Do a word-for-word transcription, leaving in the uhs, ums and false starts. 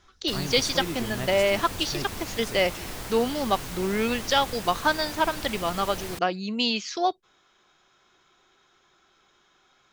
학기 아니, 이제 시작했는데 학기 시작했을 때 너무 막 놀자고 막 하는 사람들이 많아가지고 나 이미 수업